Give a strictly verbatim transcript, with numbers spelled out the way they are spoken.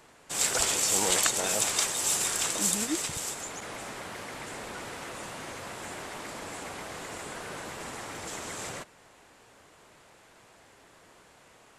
Some more style. Mm-hmm.